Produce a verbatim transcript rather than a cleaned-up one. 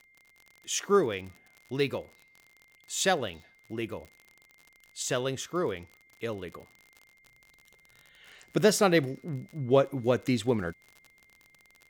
Screwing, legal. Selling, legal. Selling screwing, illegal. But that's not a, what what these women are.